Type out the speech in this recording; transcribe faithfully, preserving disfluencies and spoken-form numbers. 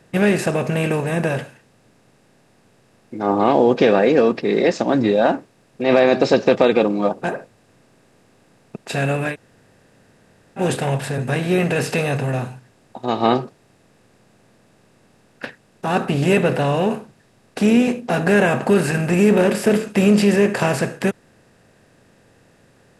ये भाई सब अपने ही लोग हैं इधर। हाँ हाँ, ओके भाई, ओके, समझ गया। नहीं भाई, मैं तो सच प्रेफर करूंगा। अ- चलो भाई, पूछता हूँ आपसे भाई, ये इंटरेस्टिंग है थोड़ा। हाँ हाँ। आप ये बताओ कि अगर आपको जिंदगी भर सिर्फ तीन चीजें खा सकते हो,